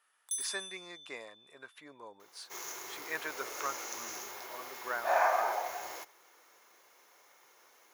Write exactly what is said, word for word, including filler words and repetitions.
Descending again in a few moments, she entered the front room on the ground floor.